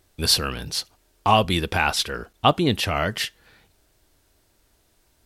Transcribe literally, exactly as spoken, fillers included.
the sermons. I'll be the pastor. I'll be in charge.